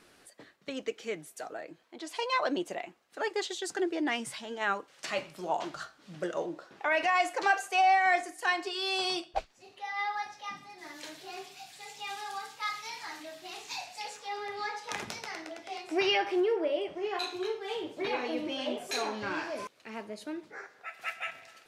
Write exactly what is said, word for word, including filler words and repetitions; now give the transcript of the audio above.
Feed the kids, darling, and just hang out with me today. I feel like this is just gonna be a nice hangout type vlog. Vlog. All right, guys, come upstairs. It's time to eat. Subscribe and watch Captain Underpants. Subscribe and watch Captain Underpants. Subscribe and watch Captain Underpants. Rio, can you wait? Rio, can you wait? Rio, Rio you're being wait? so nuts. I have this one.